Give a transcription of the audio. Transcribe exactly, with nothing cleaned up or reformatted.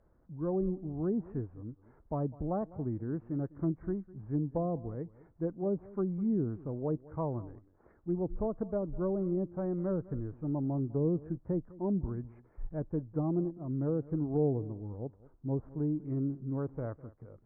growing racism by black leaders in a country, Zimbabwe, that was for years a white colony. We will talk about growing anti-Americanism among those who take umbrage at the dominant American role in the world, mostly in North Africa.